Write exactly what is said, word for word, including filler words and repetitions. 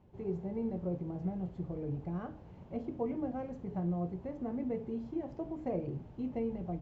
δεν είναι προετοιμασμένος ψυχολογικά, έχει πολύ μεγάλες πιθανότητες να μην πετύχει αυτό που θέλει. Είτε είναι